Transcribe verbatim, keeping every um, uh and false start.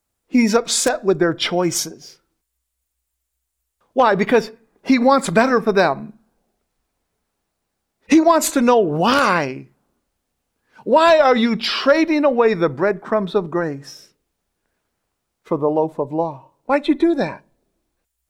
He's upset with their choices. Why? Because He wants better for them. He wants to know why. Why are you trading away the breadcrumbs of grace for the loaf of law? Why'd you do that?